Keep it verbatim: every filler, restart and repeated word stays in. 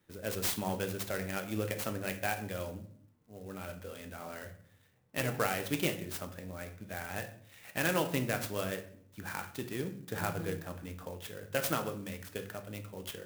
as a small business starting out, you look at something like that and go, well, we're not a billion dollar enterprise. We can't do something like that. And I don't think that's what you have to do to have a good company culture. That's not what makes good company culture.